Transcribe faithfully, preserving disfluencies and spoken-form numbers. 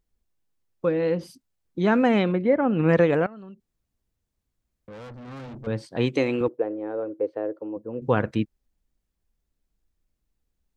Pues ya me, me dieron, me regalaron un reloj, ¿no? Y pues ahí tengo planeado empezar como que un cuartito.